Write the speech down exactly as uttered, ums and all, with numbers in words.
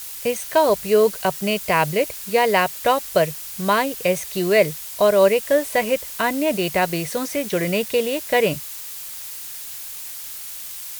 इसका उपयोग अपने टैबलेट या लैपटॉप पर माई एस क्यू एल और ओरेकल सहित अन्य डेटाबेसों से जुड़ने के लिए करें।